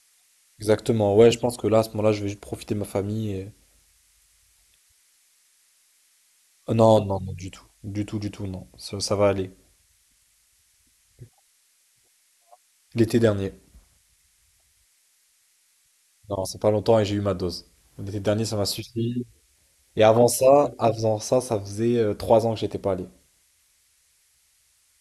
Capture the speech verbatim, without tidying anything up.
Exactement, ouais, je pense que là, à ce moment-là, je vais juste profiter de ma famille et... Euh, Non, non, non, du tout. Du tout, du tout, non. Ça, ça va aller. L'été dernier. Non, c'est pas longtemps et j'ai eu ma dose. L'été dernier, ça m'a suffi. Et avant ça, avant ça, ça faisait euh, trois ans que j'étais pas allé.